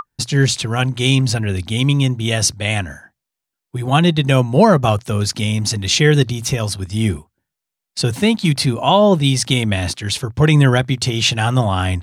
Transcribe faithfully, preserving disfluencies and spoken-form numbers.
to run games under the Gaming N B S banner. We wanted to know more about those games and to share the details with you. So thank you to all these game masters for putting their reputation on the line